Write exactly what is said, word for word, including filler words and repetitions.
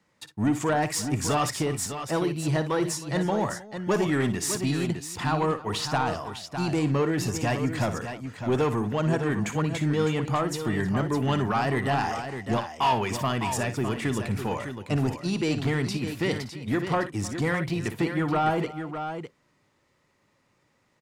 roof racks, exhaust kits, L E D headlights, and more. Whether you're into speed, power, or style, eBay Motors has got you covered. With over one hundred twenty-two million parts for your number one ride or die, you'll always find exactly what you're looking for. And with eBay Guaranteed Fit, your part is guaranteed to fit your ride